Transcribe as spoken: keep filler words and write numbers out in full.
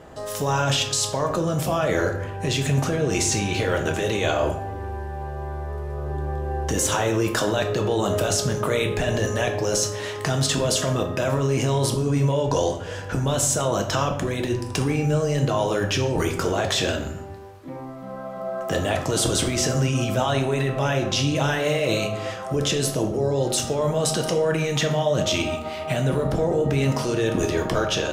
flash, sparkle, and fire, as you can clearly see here in the video. This highly collectible investment-grade pendant necklace comes to us from a Beverly Hills movie mogul who must sell a top-rated three million dollar jewelry collection. The necklace was recently evaluated by G I A, which is the world's foremost authority in gemology, and the report will be included with your purchase.